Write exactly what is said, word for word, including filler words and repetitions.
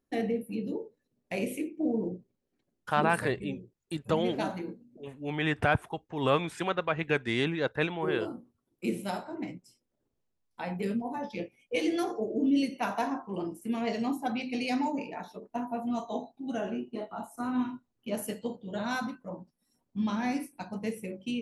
né, devido a esse pulo Caraca, do, e- do então militar o, dele. o- o militar ficou pulando em cima da barriga dele até ele morrer. Pulando. Exatamente. Aí deu hemorragia. Ele não, o, o militar estava pulando em cima, mas ele não sabia que ele ia morrer. Achou que estava fazendo uma tortura ali, que ia passar, que ia ser torturado e pronto. Mas aconteceu que